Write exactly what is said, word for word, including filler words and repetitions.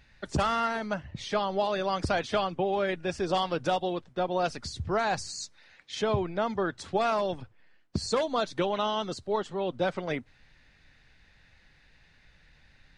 Time, Sean Wally alongside Sean Boyd. This is On the Double with the Double S Express, show number twelve. So much going on in the sports world, definitely.